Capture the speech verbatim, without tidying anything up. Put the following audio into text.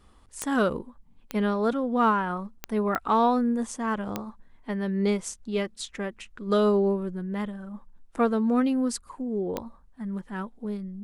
So, in a little while, they were all in the saddle, and the mist yet stretched low over the meadow, for the morning was cool and without wind.